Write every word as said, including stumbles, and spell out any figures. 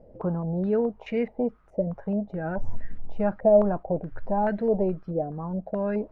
ekonomio ĉefe centriĝas ĉirkaŭ la produktado de diamantoj,